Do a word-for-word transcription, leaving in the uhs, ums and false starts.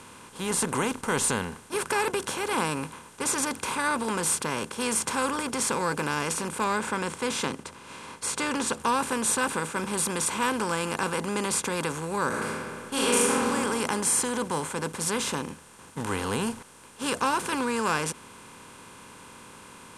He is a great person. You've got to be kidding. This is a terrible mistake. He is totally disorganized and far from efficient. Students often suffer from his mishandling of administrative work. He is completely unsuitable for the position. Really? He often realizes